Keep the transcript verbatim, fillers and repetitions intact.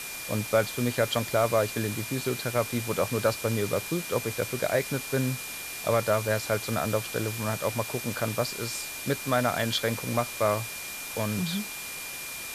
Und weil es für mich halt schon klar war, ich will in die Physiotherapie, wurde auch nur das bei mir überprüft, ob ich dafür geeignet bin. Aber da wäre es halt so eine Anlaufstelle, wo man halt auch mal gucken kann, was ist mit meiner Einschränkung machbar. Und mhm.